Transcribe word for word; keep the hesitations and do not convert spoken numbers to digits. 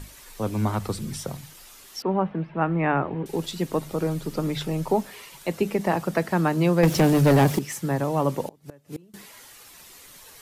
lebo má to zmysel. Súhlasím s vami a určite podporujem túto myšlienku. Etiketa ako taká má neuveriteľne veľa tých smerov alebo odvetví.